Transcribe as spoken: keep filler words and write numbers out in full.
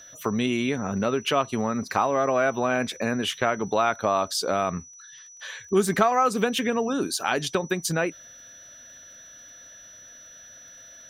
For me, another chalky one. It's Colorado Avalanche and the Chicago Blackhawks. Um, listen, Colorado's eventually going to lose. I just don't think tonight